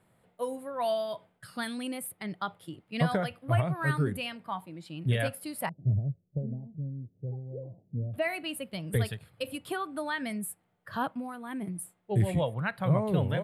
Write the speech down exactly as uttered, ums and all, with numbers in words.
overall cleanliness and upkeep. You know, okay. like wipe uh-huh. around Agreed. the damn coffee machine. Yeah. It takes two seconds. Uh-huh. napkins, yeah. Very basic things. Basic. Like if you killed the lemons, cut more lemons. Whoa, whoa, whoa! We're not talking oh, about killing lemons.